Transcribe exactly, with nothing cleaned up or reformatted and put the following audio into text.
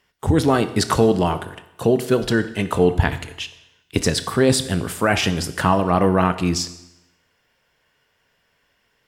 Coors Light is cold lagered, cold filtered, and cold packaged. It's as crisp and refreshing as the Colorado Rockies.